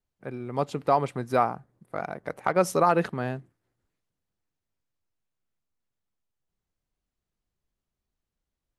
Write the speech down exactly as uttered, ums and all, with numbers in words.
الماتش بتاعه مش متذاع، فكانت حاجة الصراحة رخمة يعني.